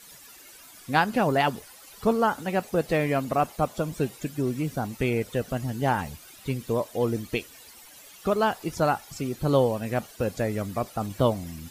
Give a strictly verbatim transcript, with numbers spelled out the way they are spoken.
งานเข้าแล้วคนละนะครับเปิดใจยอมรับทัพช้างศึกชุดยูยี่สิบสามปีเจอปัญหาใหญ่จริงตัวโอลิมปิกคนละอิสระศรีทะโลนะครับเปิดใจยอมรับตามตรง